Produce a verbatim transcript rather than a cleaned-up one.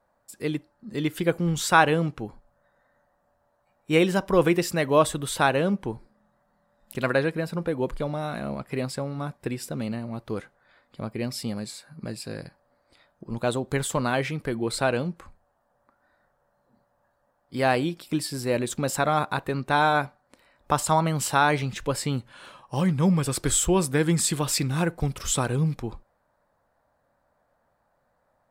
ele, ele fica com um sarampo. E aí eles aproveitam esse negócio do sarampo, que na verdade a criança não pegou, porque é uma, é uma criança é uma atriz também, né? Um ator, que é uma criancinha, mas, mas é... No caso, o personagem pegou sarampo. E aí, o que, que eles fizeram? Eles começaram a, a tentar passar uma mensagem, tipo assim... Ai, não, mas as pessoas devem se vacinar contra o sarampo.